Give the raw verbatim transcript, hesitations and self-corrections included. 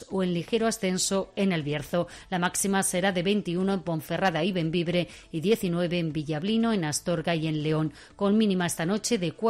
o en ligero ascenso en El Bierzo. La máxima será de veintiuno en Ponferrada y Bembibre y diecinueve en Villablino, en Astorga y en León, con mínima esta noche de cuatro